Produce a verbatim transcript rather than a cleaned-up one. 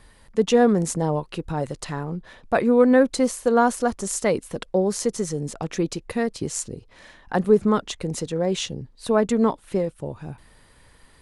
The Germans now occupy the town, but you will notice the last letter states that all citizens are treated courteously and with much consideration, so I do not fear for her.